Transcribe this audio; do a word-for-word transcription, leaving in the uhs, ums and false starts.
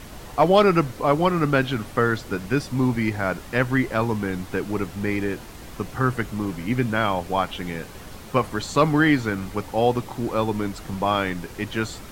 I wanted to I wanted to mention first that this movie had every element that would have made it the perfect movie, even now watching it. But for some reason, with all the cool elements combined, it just